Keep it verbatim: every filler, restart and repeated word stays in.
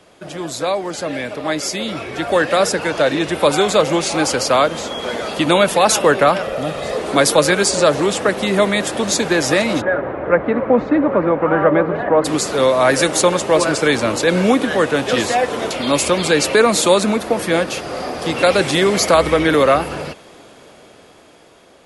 De usar o orçamento, mas sim de cortar a secretaria, de fazer os ajustes necessários, que não é fácil cortar, né? Mas fazer esses ajustes para que realmente tudo se desenhe, para que ele consiga fazer o planejamento dos próximos, a execução nos próximos três anos. É muito importante isso. Nós estamos é, esperançosos e muito confiantes que cada dia o Estado vai melhorar.